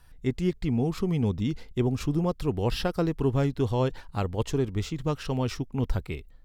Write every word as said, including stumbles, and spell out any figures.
এটি একটি মৌসুমী নদী এবং শুধুমাত্র বর্ষাকালে প্রবাহিত হয় আর বছরের বেশিরভাগ সময় শুকনো থাকে।